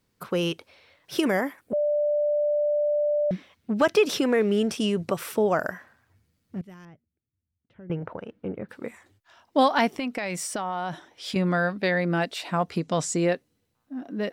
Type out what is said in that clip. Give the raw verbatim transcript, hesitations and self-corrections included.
equate humor. What did humor mean to you before that turning point in your career? Well, I think I saw humor very much how people see it. Uh, that